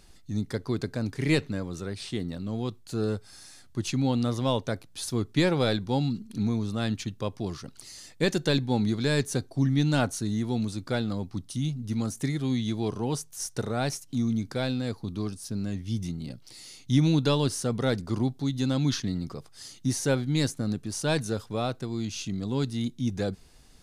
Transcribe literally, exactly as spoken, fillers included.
и какое-то конкретное возвращение. Но вот э, почему он назвал так свой первый альбом, мы узнаем чуть попозже. Этот альбом является кульминацией его музыкального пути, демонстрируя его рост, страсть и уникальное художественное видение. Ему удалось собрать группу единомышленников и совместно написать захватывающие мелодии и добиться